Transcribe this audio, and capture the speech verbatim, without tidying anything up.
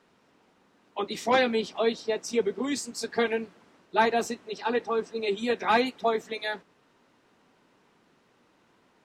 Und ich freue mich, euch jetzt hier begrüßen zu können. Leider sind nicht alle Täuflinge hier, drei Täuflinge.